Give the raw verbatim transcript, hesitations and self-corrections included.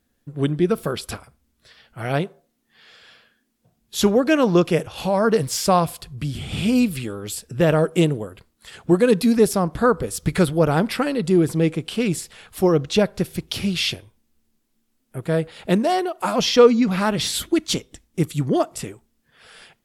Wouldn't be the first time. All right. So we're going to look at hard and soft behaviors that are inward. We're going to do this on purpose because what I'm trying to do is make a case for objectification. Okay. And then I'll show you how to switch it if you want to.